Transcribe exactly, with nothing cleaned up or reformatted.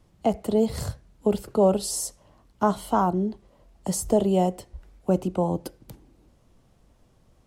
Edrych, wrth gwrs, a phan, ystyried wedi bod.